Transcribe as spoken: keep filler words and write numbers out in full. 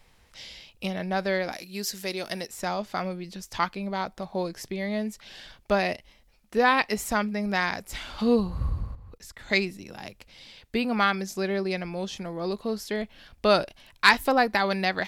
and another like YouTube video in itself. I'm going to be just talking about the whole experience, but that is something that, oh, it's crazy. Like, being a mom is literally an emotional roller coaster, but I feel like that would never